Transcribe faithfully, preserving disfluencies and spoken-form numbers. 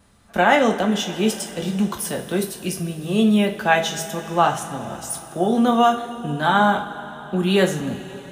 правило там еще есть редукция, то есть изменение качества гласного с полного на урезанный.